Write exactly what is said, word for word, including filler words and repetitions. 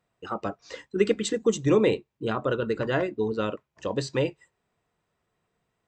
यहाँ पर। तो देखिए पिछले कुछ दिनों में यहाँ पर अगर देखा जाए दो हज़ार चौबीस में